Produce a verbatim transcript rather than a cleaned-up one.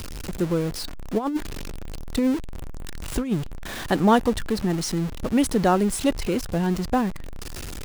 the words one, two, three, and Michael took his medicine, but Mister Darling slipped his behind his back.